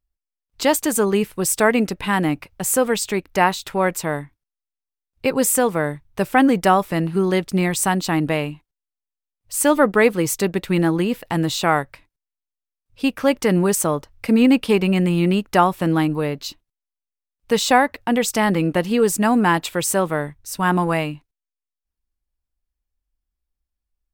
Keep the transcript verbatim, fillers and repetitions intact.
Just as Elif was starting to panic, a silver streak dashed towards her. It was Silver, the friendly dolphin who lived near Sunshine Bay. Silver bravely stood between Elif and the shark. He clicked and whistled, communicating in the unique dolphin language. The shark, understanding that he was no match for Silver, swam away.